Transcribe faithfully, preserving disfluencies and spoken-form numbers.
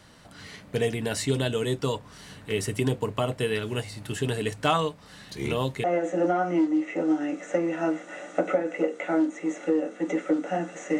peregrinación a Loreto eh, se tiene por parte de algunas instituciones del Estado, sí. ¿no? Que...